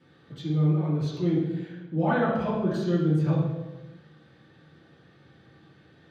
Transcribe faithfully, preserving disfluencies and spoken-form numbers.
watching on, on the screen. Why are public servants held